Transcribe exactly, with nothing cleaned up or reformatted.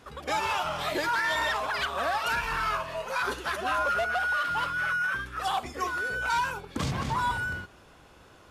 아, 이거